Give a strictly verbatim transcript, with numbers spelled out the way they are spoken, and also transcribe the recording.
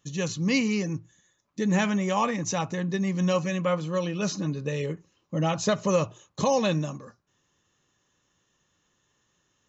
was just me and didn't have any audience out there and didn't even know if anybody was really listening today or, or not, except for the call-in number.